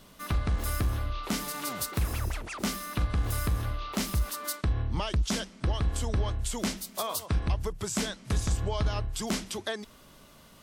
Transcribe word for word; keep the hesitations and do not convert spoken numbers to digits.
Mic check, one, two, one, two. Uh, I represent, this is what I do to any...